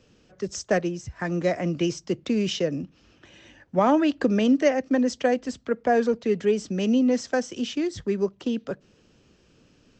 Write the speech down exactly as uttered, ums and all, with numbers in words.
It studies hunger and destitution. While we commend the administrator's proposal to address many NSFAS issues, we will keep a